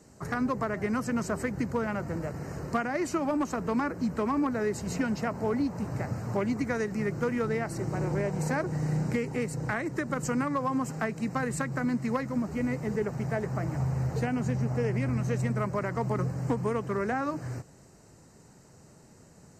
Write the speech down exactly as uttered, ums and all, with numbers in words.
Trabajando para que no se nos afecte y puedan atender. Para eso vamos a tomar y tomamos la decisión ya política, política del directorio de ACE para realizar, que es a este personal lo vamos a equipar exactamente igual como tiene el del Hospital Español. Ya no sé si ustedes vieron, no sé si entran por acá o por, por otro lado.